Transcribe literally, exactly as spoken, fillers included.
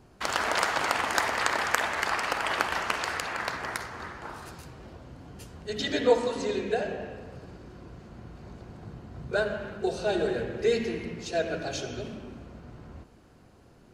iki bin dokuz yılında ben Ohio'ya Dayton şehrine taşındım.